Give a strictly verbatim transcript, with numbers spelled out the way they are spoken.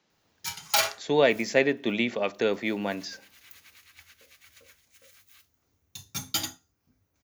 So I decided to leave after a few months.